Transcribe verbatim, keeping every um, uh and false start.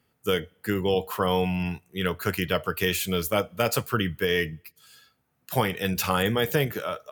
the Google Chrome, you know, cookie deprecation is that that's a pretty big point in time, I think. Uh,